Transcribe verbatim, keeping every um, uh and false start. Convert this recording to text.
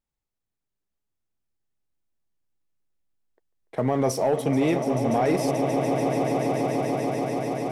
Kann man das Auto nehmen und meist